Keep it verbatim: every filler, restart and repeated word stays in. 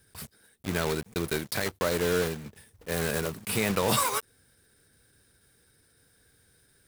you know, with, with a typewriter and, and, and a candle.